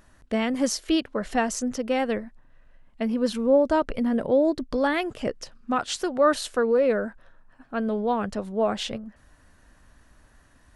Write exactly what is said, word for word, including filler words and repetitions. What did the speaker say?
Then his feet were fastened together, and he was rolled up in an old blanket, much the worse for wear and the want of washing.